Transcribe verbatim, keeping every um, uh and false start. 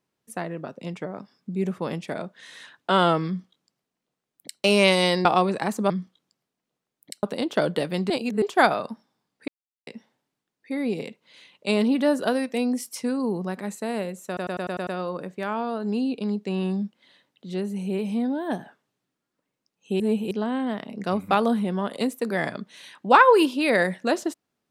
Excited about the intro. Beautiful intro. Um, and I always ask about, about the intro. Devin didn't eat the intro. Period. Period. And he does other things too, like I said. So, so, so if y'all need anything, just hit him up. Hit his line. Go mm-hmm. follow him on Instagram. While we here, let's just